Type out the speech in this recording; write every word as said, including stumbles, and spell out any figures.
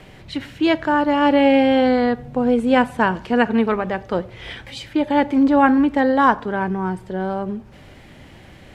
Și fiecare are poezia sa, chiar dacă nu e vorba de actori. Și fiecare atinge o anumită latură a noastră.